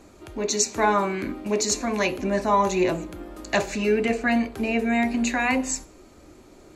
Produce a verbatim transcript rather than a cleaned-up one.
which is from which is from like the mythology of a few different Native American tribes.